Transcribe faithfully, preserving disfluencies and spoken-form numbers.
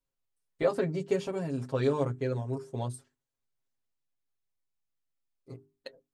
في قطر جديد كده شبه الطيارة كده معمول في مصر.